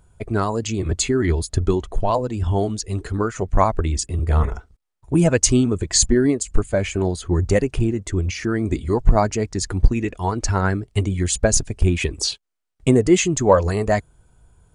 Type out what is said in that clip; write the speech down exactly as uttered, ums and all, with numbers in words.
technology and materials to build quality homes and commercial properties in Ghana. We have a team of experienced professionals who are dedicated to ensuring that your project is completed on time and to your specifications. In addition to our land acquisition